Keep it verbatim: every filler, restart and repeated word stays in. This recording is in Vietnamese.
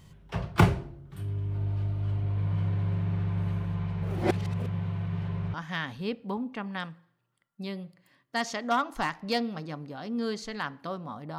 Họ hà hiếp bốn trăm năm. Nhưng ta sẽ đoán phạt dân mà dòng dõi ngươi sẽ làm tôi mọi đó.